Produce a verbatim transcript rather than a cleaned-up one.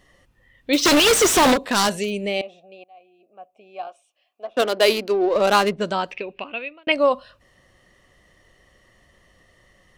Više nisi samo Kazi, Nežnina i Matijas, znači ono da idu raditi zadatke u parovima, nego